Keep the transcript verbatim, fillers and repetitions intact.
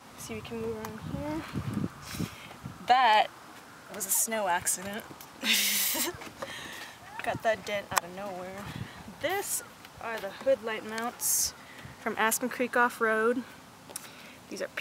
See, we can move around here. That was a snow accident. Got that dent out of nowhere. This are the hood light mounts from Aspen Creek Off-Road. These are